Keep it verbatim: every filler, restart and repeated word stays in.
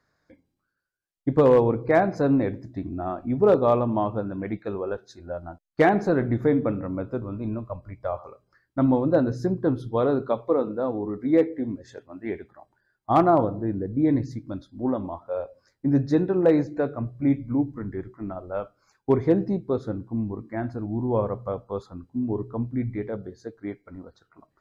இப்போ ஒரு கேன்சர்னு எடுத்துட்டிங்கன்னா இவ்வளோ காலமாக அந்த மெடிக்கல் வளர்ச்சியில் நான் கேன்சரை டிஃபைன் பண்ணுற மெத்தட் வந்து இன்னும் கம்ப்ளீட் ஆகலை. நம்ம வந்து அந்த சிம்டம்ஸ் வரதுக்கு அப்புறம் தான் ஒரு ரியாக்டிவ் மெஷர் வந்து எடுக்கிறோம். ஆனால் வந்து இந்த டிஎன்ஏ சீக்வன்ஸ் மூலமாக இந்த ஜென்ரலைஸ்டாக கம்ப்ளீட் ப்ளூ பிரிண்ட் இருக்கிறதுனால ஒரு ஹெல்த்தி பர்சனுக்கும் ஒரு கேன்சர் உருவாகிற பர்சனுக்கும் ஒரு கம்ப்ளீட் டேட்டா பேஸை க்ரியேட் பண்ணி வச்சுருக்கலாம்.